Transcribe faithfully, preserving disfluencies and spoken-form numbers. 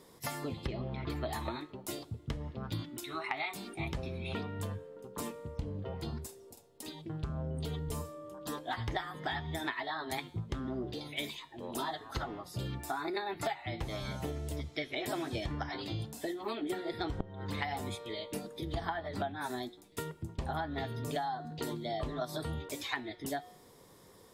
سكيورتي أو تعريف الأمان، بتروح على Activation. راح تلاحظ طلعت لنا علامة إنه تفعيل المالك خلص، فأنا مفعل التفعيل فما جاي يطلع لي. فالمهم اليوم إذا حل المشكلة تلقى هذا البرنامج أو هذا الملف تلقاه بالوصف، تحمله تلقى